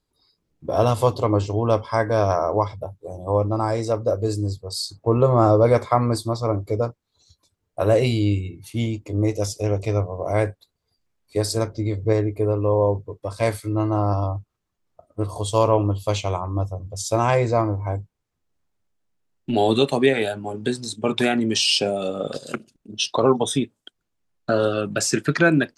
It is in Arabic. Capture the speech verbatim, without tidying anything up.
بقالها فترة مشغولة بحاجة واحدة، يعني هو إن أنا عايز أبدأ بيزنس. بس كل ما باجي أتحمس مثلا كده ألاقي في كمية أسئلة كده، ببقى قاعد في أسئلة بتيجي في بالي كده، اللي هو ب- بخاف إن أنا من الخسارة ومن الفشل عامة، بس أنا عايز أعمل حاجة. ما هو ده طبيعي يعني، ما هو البيزنس برضه يعني مش آه، مش قرار بسيط. آه، بس الفكرة انك